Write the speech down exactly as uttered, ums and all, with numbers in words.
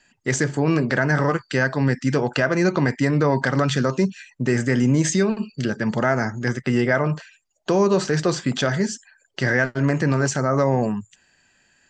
Ese fue un gran error que ha cometido o que ha venido cometiendo Carlo Ancelotti desde el inicio de la temporada, desde que llegaron todos estos fichajes que realmente no les ha dado